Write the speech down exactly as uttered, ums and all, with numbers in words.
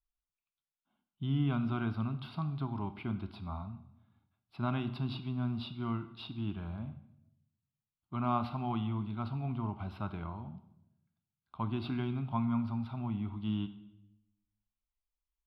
이 연설에서는 추상적으로 표현됐지만 지난해 이천십이 년 십이월 십이일에 은하 삼 호 이 호기가 성공적으로 발사되어 거기에 실려있는 광명성 삼 호 이 호기